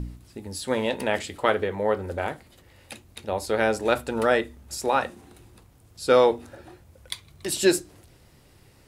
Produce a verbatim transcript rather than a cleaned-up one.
So you can swing it, and actually quite a bit more than the back. It also has left and right slide. So it's just